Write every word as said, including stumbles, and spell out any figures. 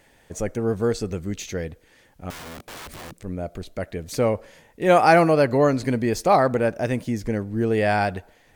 It's like the reverse of the Vooch trade uh, from that perspective. So, you know, I don't know that Goran's going to be a star, but I, I think he's going to really add